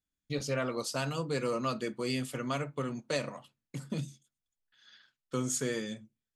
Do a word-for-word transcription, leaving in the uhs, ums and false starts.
Yo hacer algo sano, pero no, te puedes enfermar por un perro. Entonces,